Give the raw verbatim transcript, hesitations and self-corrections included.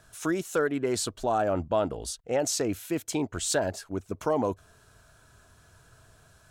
Free thirty-day supply on bundles and save fifteen percent with the promo